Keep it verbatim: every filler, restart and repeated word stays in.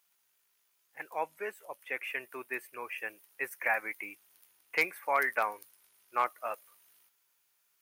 An obvious objection to this notion is gravity: things fall down, not up.